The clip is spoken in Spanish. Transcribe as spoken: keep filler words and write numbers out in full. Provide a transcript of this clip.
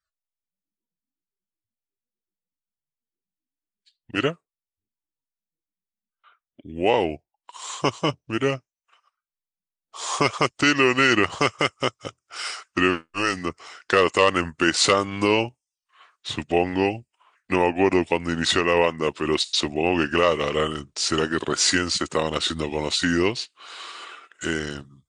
Mira, wow, mira, telonero, tremendo. Claro, estaban empezando, supongo, no me acuerdo cuándo inició la banda, pero supongo que claro, habrán- será que recién se estaban haciendo conocidos. Eh,